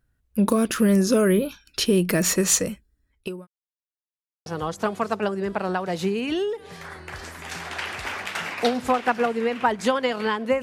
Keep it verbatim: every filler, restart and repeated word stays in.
Got Renzori, Tiega Sese. Casa nostra, un fort aplaudiment per la Laura Gil, un fort aplaudiment pel John Hernández.